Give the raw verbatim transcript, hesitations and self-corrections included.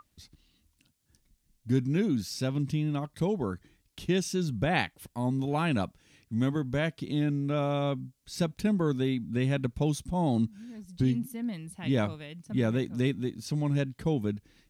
Good news, seventeenth in October, Kiss is back on the lineup. Remember back in uh, September, they, they had to postpone. Gene Simmons had yeah, COVID. Someone yeah, they, had COVID. They, they someone had COVID,